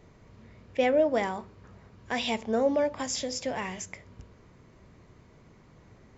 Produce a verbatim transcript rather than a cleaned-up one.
Very well. I have no more questions to ask.